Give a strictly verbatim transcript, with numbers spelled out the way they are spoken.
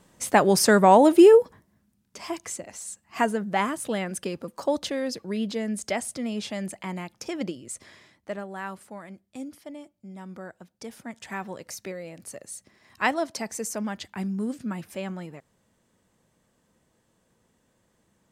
that will serve all of you? Texas has a vast landscape of cultures, regions, destinations, and activities that allow for an infinite number of different travel experiences. I love Texas so much, I moved my family there.